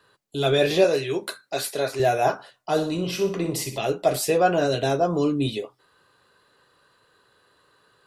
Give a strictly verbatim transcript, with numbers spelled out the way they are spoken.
La Verge de Lluc es traslladà al nínxol principal per ser venerada molt millor.